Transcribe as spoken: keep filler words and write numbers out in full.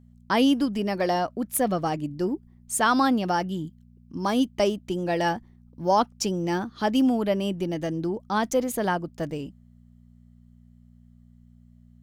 ಐದು ದಿನಗಳ ಉತ್ಸವವಾಗಿದ್ದು, ಸಾಮಾನ್ಯವಾಗಿ ಮೈ-ತೈ ತಿಂಗಳ ವಾಕ್ಚಿಂಗ್‌ನ ಹದಿಮೂರನೇ ದಿನದಂದು ಆಚರಿಸಲಾಗುತ್ತದೆ.